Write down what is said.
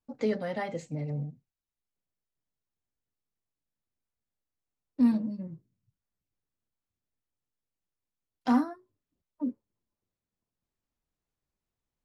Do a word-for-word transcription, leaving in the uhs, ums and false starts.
っていうの偉いですね、でも。うんうん。ああ、